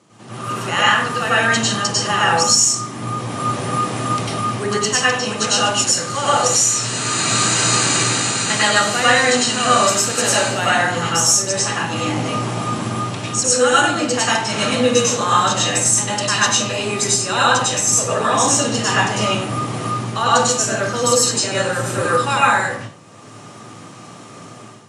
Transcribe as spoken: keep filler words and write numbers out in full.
And with the fire engine up to the house, we're detecting which objects are close. And now the fire engine hose puts out the fire in the house, so there's a happy ending. So we're not only detecting individual objects and attaching behaviors to the objects, but we're also detecting objects that are closer together or further apart